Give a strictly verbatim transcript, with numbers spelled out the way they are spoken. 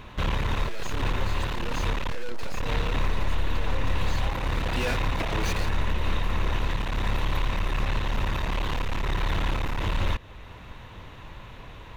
El asunto más espinoso era el trazado de los computadores. Tía Rusia.